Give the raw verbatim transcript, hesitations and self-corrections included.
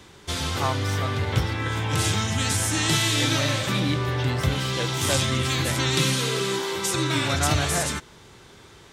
Palm Sunday. And when he, Jesus, had said these things, he went on ahead.